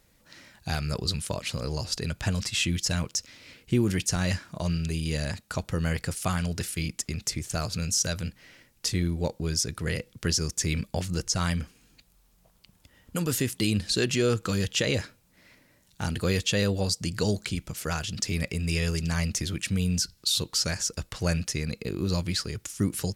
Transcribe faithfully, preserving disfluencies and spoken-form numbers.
um, that was unfortunately lost in a penalty shootout. He would retire on the uh, Copa America final defeat in two thousand seven to what was a great Brazil team of the time. Number fifteen, Sergio Goycochea. And Goycochea was the goalkeeper for Argentina in the early nineties, which means success aplenty, and it was obviously a fruitful